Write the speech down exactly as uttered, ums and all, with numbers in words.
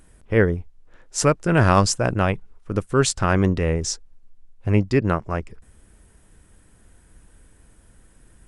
Harry slept in a house that night for the first time in days, and he did not like it.